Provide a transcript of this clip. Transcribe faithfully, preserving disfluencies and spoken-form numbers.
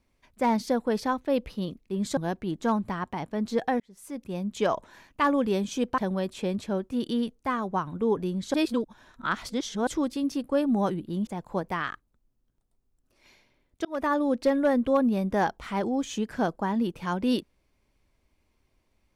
占社会消费品零售额比重达 百分之二十四点九， 大陆连续成为全球第一大网络零售记录啊，使社畜经济规模与影响在扩大。中国大陆争论多年的排污许可管理条例